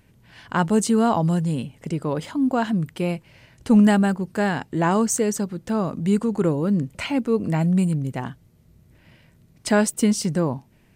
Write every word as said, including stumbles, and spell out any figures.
아버지와 어머니 그리고 형과 함께 동남아 국가 라오스에서부터 미국으로 온 탈북 난민입니다. 저스틴 씨도